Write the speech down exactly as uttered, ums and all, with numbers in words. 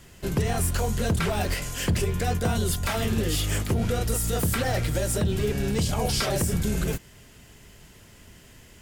Der ist komplett wack, klingt halt alles peinlich. Bruder, das wär Flag, wär sein Leben nicht auch scheiße, du